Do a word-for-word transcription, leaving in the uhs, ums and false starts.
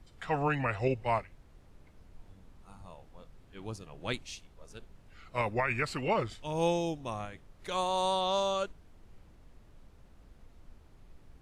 covering my whole body. Wow, what? It wasn't a white sheet, was it? Uh, why, yes it was. Oh my God.